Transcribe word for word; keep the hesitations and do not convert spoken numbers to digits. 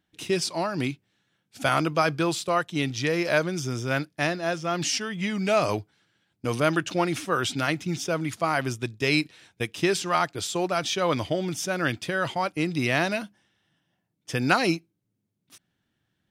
KISS Army, founded by Bill Starkey and Jay Evans, and, and as I'm sure you know, November twenty-first, nineteen seventy-five is the date that KISS rocked a sold-out show in the Holman Center in Terre Haute, Indiana. Tonight,